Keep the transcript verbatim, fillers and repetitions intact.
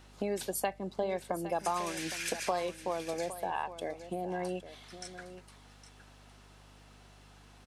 He was the second player from Gabon to play for Larissa after Henry